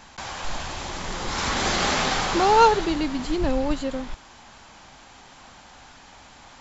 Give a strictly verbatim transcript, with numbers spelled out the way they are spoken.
барби лебединое озеро